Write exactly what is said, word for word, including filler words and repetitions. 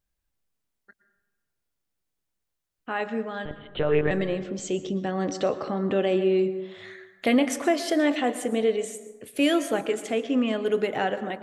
Hi everyone, it's Joey Remini from seeking balance dot com dot a u. Okay, next question I've had submitted is, feels like it's taking me a little bit out of my